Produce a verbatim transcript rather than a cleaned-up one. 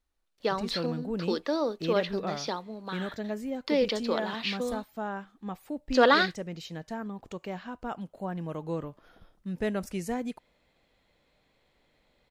洋葱、土豆做成的小木马对着左拉说：“左拉。”